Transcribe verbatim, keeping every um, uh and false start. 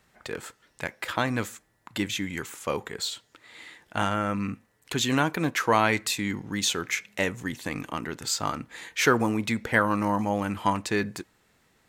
that kind of gives you your focus. Um, because you're not going to try to research everything under the sun. Sure, when we do paranormal and haunted